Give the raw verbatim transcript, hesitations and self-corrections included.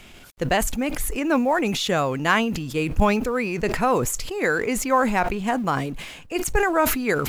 The best mix in the morning show, ninety-eight point three The Coast. Here is your happy headline. It's been a rough year